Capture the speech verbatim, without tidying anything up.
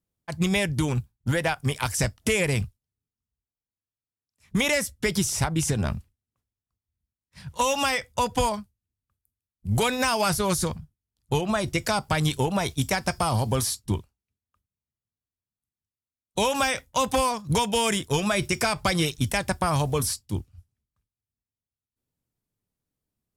het niet meer doen. We dat mi acceptering. Mi respecti sabi senang. Oh my opo. Gonna was also. Oh my teka pani. Oh my ikatapa hobbelstoel. Oh my opo gobori. Oh my teka pani. Itatapa hobbelstoel.